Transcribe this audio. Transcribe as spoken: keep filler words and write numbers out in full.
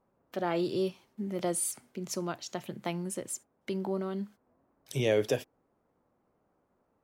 variety. There has been so much different things that's been going on. Yeah, we've definitely